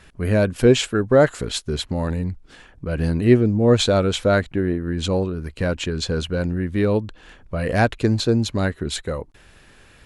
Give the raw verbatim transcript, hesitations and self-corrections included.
We had fish for breakfast this morning, but an even more satisfactory result of the catches has been revealed by Atkinson's microscope.